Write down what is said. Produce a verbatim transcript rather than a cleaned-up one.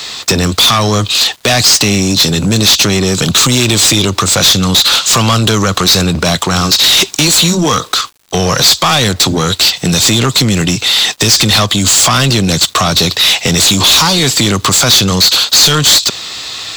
and empower backstage and administrative and creative theater professionals from underrepresented backgrounds. If you work or aspire to work in the theater community, this can help you find your next project. And if you hire theater professionals, search